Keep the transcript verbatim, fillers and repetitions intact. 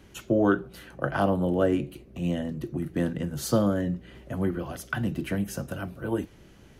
sport or out on the lake and we've been in the sun and we realize I need to drink something. I'm really